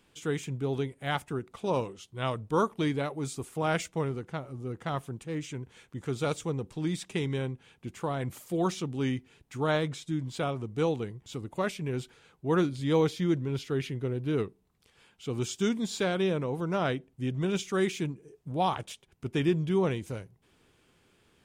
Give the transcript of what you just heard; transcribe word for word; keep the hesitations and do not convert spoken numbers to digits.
administration building after it closed. Now, at Berkeley, that was the flashpoint of the, co- the confrontation, because that's when the police came in to try and forcibly drag students out of the building. So the question is, what is the O S U administration going to do? So the students sat in overnight. The administration watched, but they didn't do anything.